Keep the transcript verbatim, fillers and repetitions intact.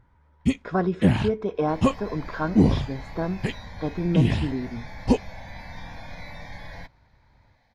Qualifizierte Ärzte und Krankenschwestern retten Menschenleben.